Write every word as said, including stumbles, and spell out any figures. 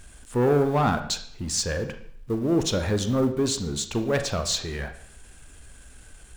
For all that, he said, the water has no business to wet us here.